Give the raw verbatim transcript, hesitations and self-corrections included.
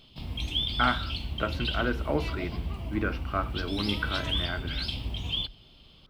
Ach, das sind alles Ausreden, widersprach Veronika energisch.